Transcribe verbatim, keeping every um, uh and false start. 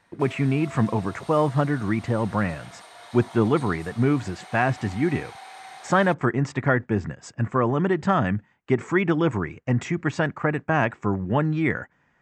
what you need from over twelve hundred retail brands, with delivery that moves as fast as you do. Sign up for Instacart Business, and for a limited time, get free delivery and two percent credit back for one year.